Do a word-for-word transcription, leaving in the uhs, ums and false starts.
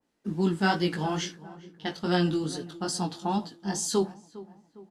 Boulevard des Granges, quatre-vingt-douze, trois cent trente à Sceaux